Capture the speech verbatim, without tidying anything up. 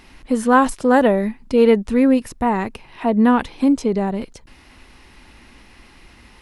His last letter, dated three weeks back, had not hinted at it.